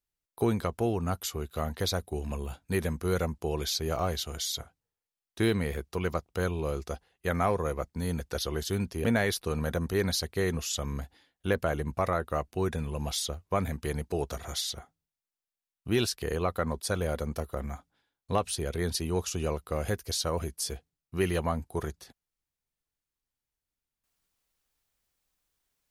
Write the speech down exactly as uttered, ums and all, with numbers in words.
Kuinka puu naksuikaan kesäkuumalla niiden pyöränpuolissa ja aisoissa. Työmiehet tulivat pelloilta ja nauroivat niin, että se oli syntiä. Minä istuin meidän pienessä keinussamme, lepäilin paraikaa puiden lomassa vanhempieni puutarhassa. Vilske ei lakannut säleaidan takana. Lapsia riensi juoksujalkaa hetkessä ohitse, viljavankkurit.